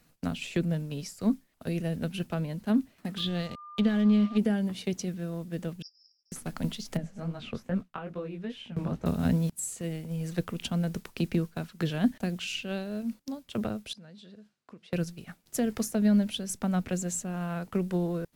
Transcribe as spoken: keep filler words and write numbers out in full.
na siódmym miejscu, o ile dobrze pamiętam. Także idealnie, w idealnym świecie byłoby dobrze zakończyć ten sezon na szóstym albo i wyższym, bo to nic nie jest wykluczone, dopóki piłka w grze. Także no, trzeba przyznać, że klub się rozwija. Cel postawiony przez pana prezesa klubu